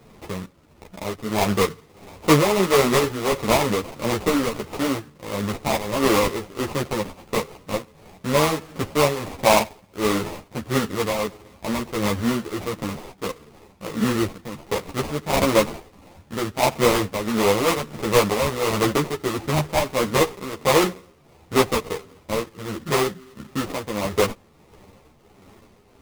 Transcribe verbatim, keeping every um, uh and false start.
Longboat. So one of the ways you work around this, and we'll show you at the school uh, this part on another road, is, is simple and quick, right? No performance class is complete without a mention of use a different script. Uh, use a different script. This is kind of like the possibilities that we go a little bit, because they're below there, but basically if you have parts like this in the code, this is it, right? You could do something like this.